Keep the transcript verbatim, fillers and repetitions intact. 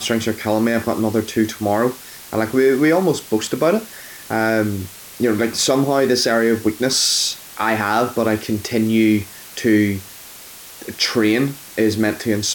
Strings are killing me. I've got another two tomorrow. And like we, we almost boast about it. Um, you know, like somehow this area of weakness I have, but I continue to train is meant to